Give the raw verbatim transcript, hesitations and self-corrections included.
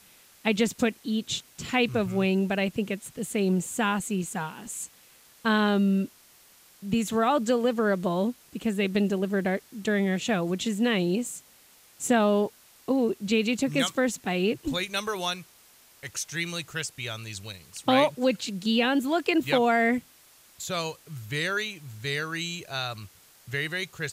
I just put each type mm-hmm. of wing, but I think it's the same saucy sauce. Um, these were all deliverable because they've been delivered our, during our show, which is nice. So, oh, J J took his Num- first bite. Plate number one, extremely crispy on these wings, right? Oh, which Guillon's looking yep. for. So, very, very, um, very, very crispy.